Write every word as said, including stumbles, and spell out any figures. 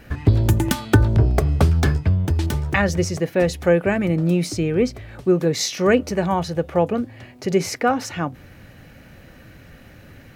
As this is the first programme in a new series, we'll go straight to the heart of the problem to discuss how